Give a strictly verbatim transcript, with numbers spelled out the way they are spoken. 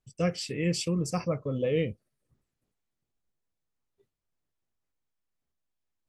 شفتكش ايه الشغل سحلك ولا ايه؟